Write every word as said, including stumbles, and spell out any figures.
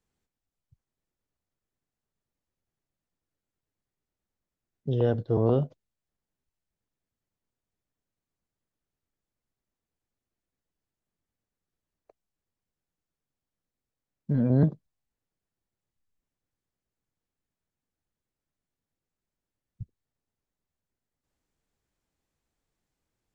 Iya betul. Mm-mm.